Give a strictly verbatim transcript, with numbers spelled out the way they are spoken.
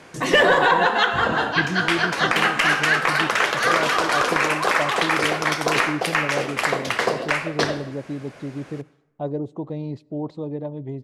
tuition लगा देते हैं, क्लासेस लग जाती है बच्चे की, फिर अगर उसको कहीं स्पोर्ट्स वगैरह में भेज